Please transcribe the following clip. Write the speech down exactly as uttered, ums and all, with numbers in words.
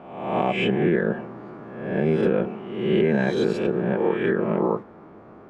option here, and uh, E and access to the network here.